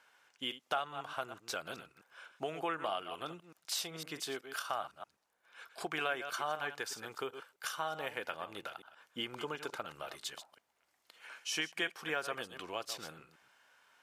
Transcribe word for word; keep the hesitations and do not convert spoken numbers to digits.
이 땀 한자는 몽골 말로는 칭기즈 칸, 쿠빌라이 칸 할 때 쓰는 그 칸에 해당합니다. 임금을 뜻하는 말이죠. 쉽게 풀이하자면 누르하치는